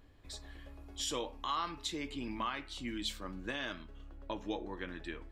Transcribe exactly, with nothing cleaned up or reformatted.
So I'm taking my cues from them of what we're gonna do.